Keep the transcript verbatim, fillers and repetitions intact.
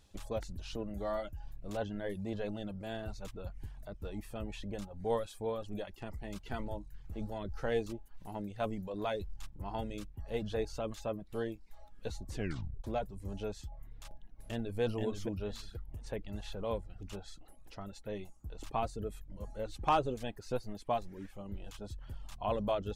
We flexed at the shooting guard. The legendary D J Lena Bands at the, at the you feel me, she getting the Boris for us. We got Campaign Camo, he going crazy. My homie Heavy But Light, my homie A J seven seven three. It's a team collective of just individuals who just taking this shit over, who just trying to stay as positive, as positive and consistent as possible, you feel me? It's just all about just